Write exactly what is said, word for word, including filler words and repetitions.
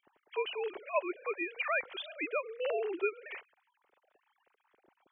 For somehow he's trying to speed up all of them.